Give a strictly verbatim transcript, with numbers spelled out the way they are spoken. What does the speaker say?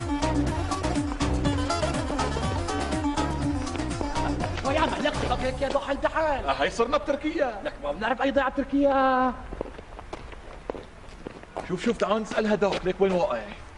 شو يا معلق صوتك هيك يا ضحى انت حال؟ هي صرنا بتركيا، لك ما بنعرف اي ضيعة بتركيا. شوف شوف تعال نسأل هداك ليك وين واقع.